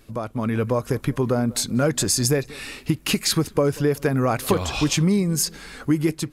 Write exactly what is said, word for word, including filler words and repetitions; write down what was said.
about Manie Libbok that people don't notice is that he kicks with both left and right foot, oh. which means we get to